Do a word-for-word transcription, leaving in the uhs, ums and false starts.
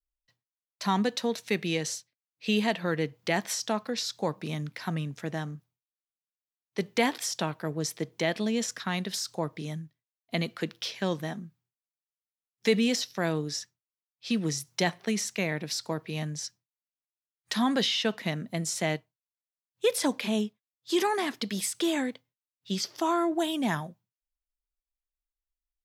Tomba told Phoebus he had heard a Deathstalker scorpion coming for them. The Deathstalker was the deadliest kind of scorpion, and it could kill them. Phoebus froze. He was deathly scared of scorpions. Tomba shook him and said, "It's okay. You don't have to be scared. He's far away now."